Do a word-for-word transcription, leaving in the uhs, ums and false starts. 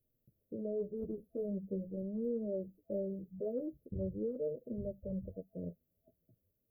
Los dirigentes de Newell's Old Boys lo vieron y lo contrataron.